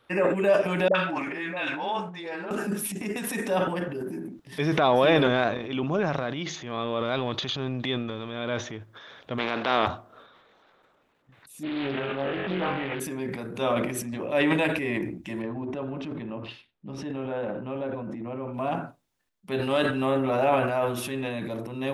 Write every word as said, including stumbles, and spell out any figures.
Era una, una hamburguesa, una albóndiga, ¿no? Sí, ese estaba bueno. Sí, Ese estaba sí, bueno, era- el humor era rarísimo, ¿verdad? Como, che, yo no entiendo, no me da gracia. Pero me encantaba. sí, la verdad que también ese me encantaba, qué sé yo. Hay una que, que me gusta mucho que no, no sé, no la, no la continuaron más, pero no, no la daban en Adult Swim en el Cartoon Network.